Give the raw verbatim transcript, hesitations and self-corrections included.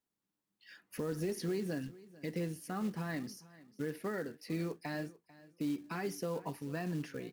For this reason, it is sometimes referred to as the Isle of Lemon Tree.